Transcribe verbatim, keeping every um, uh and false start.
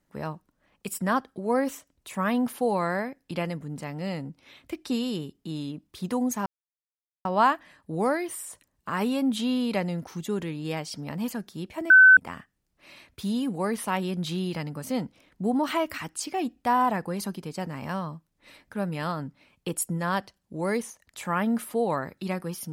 고요. It's not worth trying for 이라는 문장은 특히 이 비동사와 worth, ing라는 구조를 이해하시면 해석이 편해집니다. be worth ing라는 것은 뭐뭐 할 가치가 있다라고 해석이 되잖아요. 그러면 it's not worth trying for 이라고 했습니다.